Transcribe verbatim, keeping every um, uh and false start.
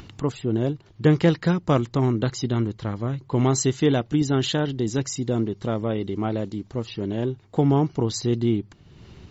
professionnelle. Dans quel cas parle-t-on d'accident de travail? Comment se fait la prise en charge des accidents de travail et des maladies professionnelles? Comment procéder?